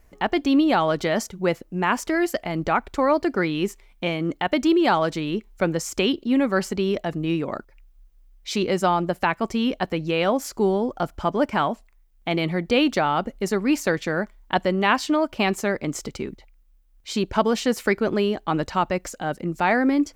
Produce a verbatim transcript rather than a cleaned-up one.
epidemiologist with master's and doctoral degrees in epidemiology from the State University of New York. She is on the faculty at the Yale School of Public Health, and in her day job is a researcher at the National Cancer Institute. She publishes frequently on the topics of environment